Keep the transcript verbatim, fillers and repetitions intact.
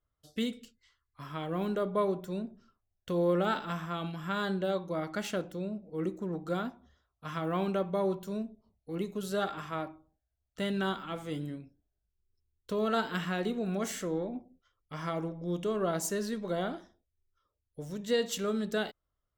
speak aha round about toora aha muhanda gwa kashatu orikuruga aha round about orikuza aha Tena Avenue. Toora ahari bumosho aha ruguuto rwa sezibwa ovuge kilomita